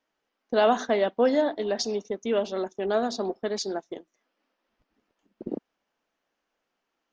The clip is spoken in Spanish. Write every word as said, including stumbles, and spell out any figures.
Trabaja y apoya en las iniciativas relacionadas a mujeres en la ciencia.